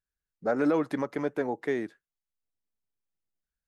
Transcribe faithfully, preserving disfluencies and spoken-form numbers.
Dale la última que me tengo que ir.